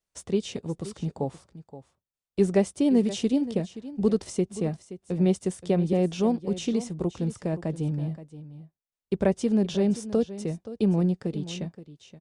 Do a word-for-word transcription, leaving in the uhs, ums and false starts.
встречи выпускников. Из гостей на вечеринке будут все те, вместе с кем я и Джон учились в Бруклинской академии. И противный Джеймс Тотти, и Моника Ричи.